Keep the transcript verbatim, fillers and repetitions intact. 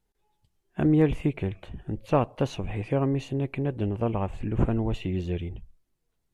Am yal tikelt, nettaɣ-d taṣebḥit iɣmisen akken ad d-nḍall ɣef tlufa n wass yezrin.